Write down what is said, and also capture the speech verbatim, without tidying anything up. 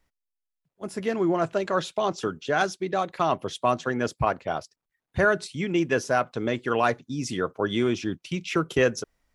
Once again, we want to thank our sponsor, Jazzby dot com, for sponsoring this podcast. Parents, you need this app to make your life easier for you as you teach your kids